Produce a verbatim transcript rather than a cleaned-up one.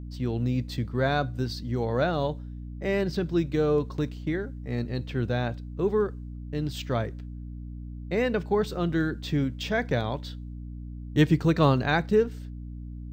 So you'll need to grab this U R L and simply go click here and enter that over in Stripe. And of course, under to checkout, if you click on active,